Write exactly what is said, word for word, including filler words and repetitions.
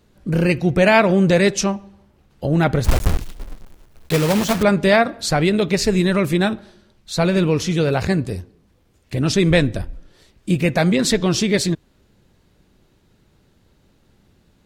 recuperar un derecho o una prestación. Que lo vamos a plantear sabiendo que ese dinero al final sale del bolsillo de la gente, que no se inventa y que también se consigue sin